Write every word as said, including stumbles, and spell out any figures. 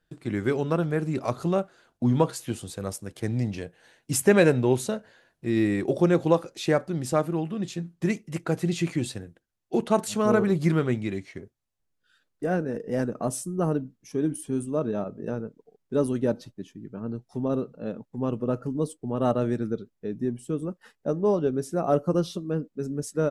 geliyor ve onların verdiği akıla uymak istiyorsun sen aslında kendince. İstemeden de olsa e, o konuya kulak şey yaptığın misafir olduğun için direkt dikkatini çekiyor senin. O tartışmalara bile Doğru. girmemen gerekiyor. Yani yani aslında hani şöyle bir söz var ya abi, yani biraz o gerçekleşiyor gibi. Hani kumar e, kumar bırakılmaz, kumara ara verilir e, diye bir söz var. Yani ne oluyor mesela, arkadaşım ben mes- mesela